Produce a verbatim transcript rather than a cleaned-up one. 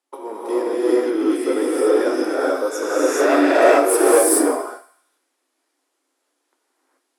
Contiene differenze di razionalità.